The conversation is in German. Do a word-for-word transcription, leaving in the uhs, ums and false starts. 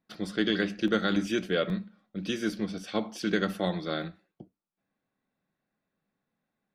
Das muss regelrecht liberalisiert werden, und dieses muss das Hauptziel der Reform sein.